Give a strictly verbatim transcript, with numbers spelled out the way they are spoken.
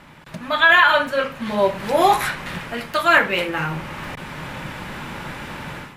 Makaraon dul kumobok. Alto karbelaw.